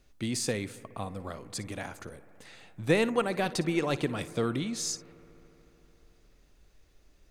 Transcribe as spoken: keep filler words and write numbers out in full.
Be safe on the roads and get after it. Then when I got to be like in my thirties,